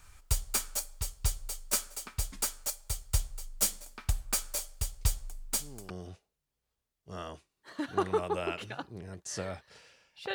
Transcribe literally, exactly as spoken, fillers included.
Oh, wow. I don't know about that. Oh, that's uh